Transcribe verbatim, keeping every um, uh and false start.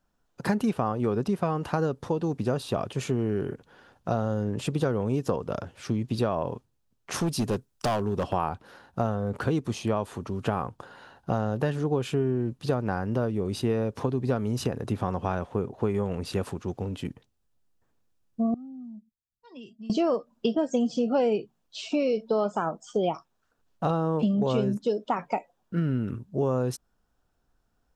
看地方，有的地方它的坡度比较小，就是嗯是比较容易走的，属于比较初级的道路的话，嗯可以不需要辅助杖。呃，但是如果是比较难的，有一些坡度比较明显的地方的话，会会用一些辅助工具。哦，那你你就一个星期会去多少次呀？嗯、我平均就大概。嗯，我